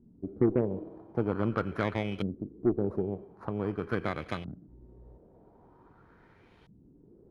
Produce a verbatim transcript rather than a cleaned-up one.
推动这个人本交通的部分服务成为一个最大的障碍。